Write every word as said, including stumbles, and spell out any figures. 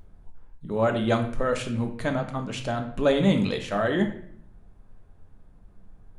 You are the young person who cannot understand plain English, are you?